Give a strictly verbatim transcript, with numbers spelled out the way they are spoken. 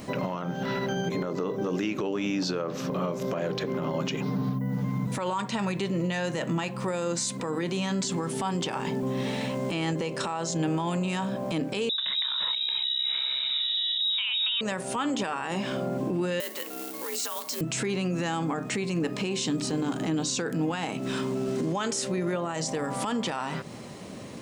on, you know, the, the legalese of, of biotechnology. For a long time, we didn't know that microsporidians were fungi, and they cause pneumonia and AIDS. Their fungi would result in treating them or treating the patients in a, in a certain way. Once we realized they were fungi,